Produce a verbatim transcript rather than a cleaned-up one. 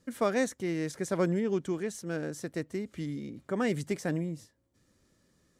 Le forêt, est-ce que, est-ce que ça va nuire au tourisme cet été? Puis comment éviter que ça nuise?